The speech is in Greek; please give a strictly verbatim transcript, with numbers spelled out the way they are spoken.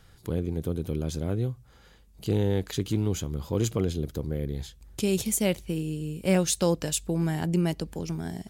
που έδινε τότε το Last Radio και ξεκινούσαμε χωρίς πολλές λεπτομέρειες. Και είχες έρθει έως τότε, ας πούμε, αντιμέτωπος με